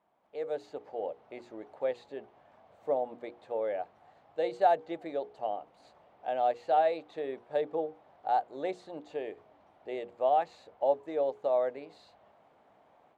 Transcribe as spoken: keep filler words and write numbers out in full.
Ever support is requested from Victoria. These are difficult times, and I say to people, uh, listen to the advice of the authorities.